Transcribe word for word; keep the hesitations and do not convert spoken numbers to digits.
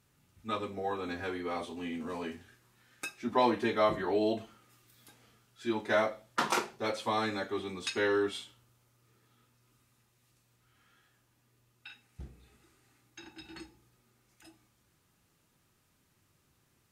nothing more than a heavy Vaseline, really. Should probably take off your old seal cap. That's fine, that goes in the spares.